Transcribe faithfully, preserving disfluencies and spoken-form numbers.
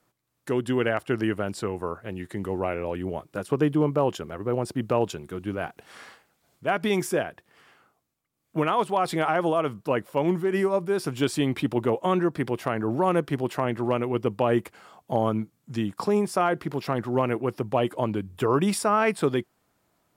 Go do it after the event's over, and you can go ride it all you want. That's what they do in Belgium. Everybody wants to be Belgian. Go do that. That being said, when I was watching it, I have a lot of like phone video of this, of just seeing people go under, people trying to run it, people trying to run it with the bike on the clean side, people trying to run it with the bike on the dirty side. So they